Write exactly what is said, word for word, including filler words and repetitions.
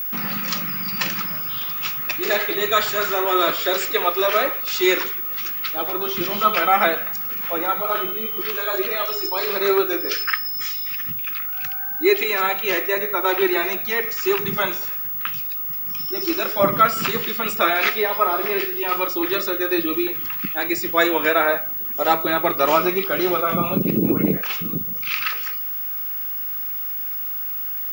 यह है किले का शर्स दरवाज़ा। शर्स के मतलब है शेर। यहाँ पर दो शेरों का पहरा है और यहाँ पर जितनी खुली जगह दिख रही है यहाँ पर सिपाही भरे हुए थे। ये थी यहाँ की एहतियाती तदाबीर यानी कि सेफ डिफेंस। ये बिदर फोर्ट का सेफ डिफेंस था, यानी कि यहाँ पर आर्मी रहती थी, यहाँ पर सोल्जर्स रहते थे, जो भी यहाँ के सिपाही वगैरह है। और आपको यहाँ पर दरवाजे की कड़ी बताता हूँ कितनी बड़ी है।